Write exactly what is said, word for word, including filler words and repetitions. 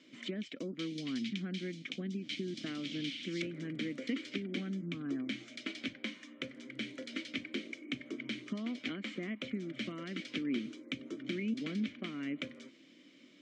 just over one hundred twenty-two thousand three hundred sixty-one miles. Call us at two five three, three one five,